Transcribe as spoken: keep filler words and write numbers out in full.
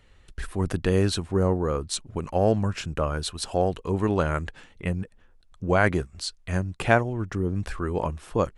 before the days of railroads, when all merchandise was hauled overland in wagons and cattle were driven through on foot.